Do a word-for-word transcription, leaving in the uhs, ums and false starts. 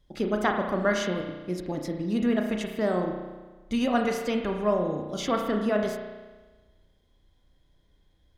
Okay, what type of commercial is going to be? You're doing a feature film. Do you understand the role? A short film, do you understand?